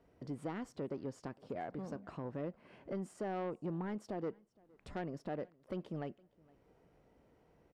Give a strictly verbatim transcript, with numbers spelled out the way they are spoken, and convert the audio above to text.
a disaster that you're stuck here because mm. of COVID. And so your mind started turning, started thinking like,